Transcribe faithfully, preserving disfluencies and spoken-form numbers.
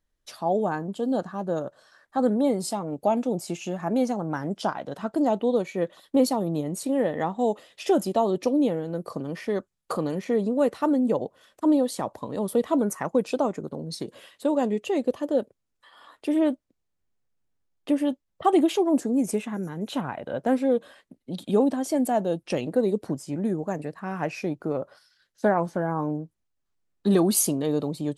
潮玩真的它的它的面向观众其实还面向的蛮窄的，它更加多的是面向于年轻人，然后涉及到的中年人呢，可能是可能是因为他们有他们有小朋友，所以他们才会知道这个东西。所以我感觉这个它的就是就是它的一个受众群体其实还蛮窄的，但是由于它现在的整一个的一个普及率，我感觉它还是一个非常非常流行的一个东西，尤